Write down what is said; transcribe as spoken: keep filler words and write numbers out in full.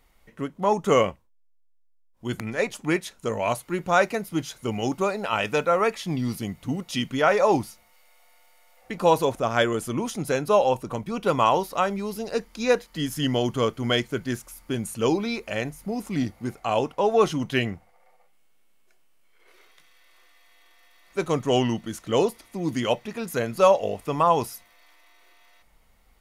electric motor. With an H-bridge, the Raspberry Pi can switch the motor in either direction using two G P I Os. Because of the high resolution sensor of the computer mouse, I'm using a geared D C motor to make the disc spin slowly and smoothly without overshooting. The control loop is closed through the optical sensor of the mouse.